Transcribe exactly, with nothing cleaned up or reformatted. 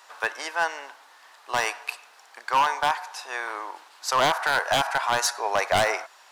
But even like going back to, so after after high school, like I